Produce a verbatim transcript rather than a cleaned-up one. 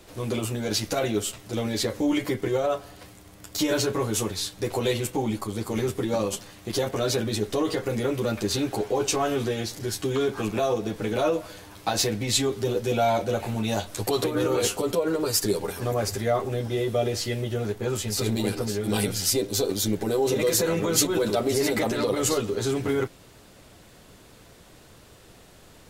donde los universitarios de la universidad pública y privada quieran ser profesores de colegios públicos, de colegios privados, que quieran poner al servicio todo lo que aprendieron durante cinco, ocho años de, de estudio de posgrado, de pregrado, al servicio de la, de la, de la comunidad. ¿Cuánto, Primero vale, ¿Cuánto vale una maestría, por ejemplo? Una maestría, un M B A vale cien millones de pesos, ciento cincuenta millones, millones de pesos. cien, o sea, si lo ponemos tiene que ser un buen sueldo, tiene que tener un buen sueldo, ese es un primer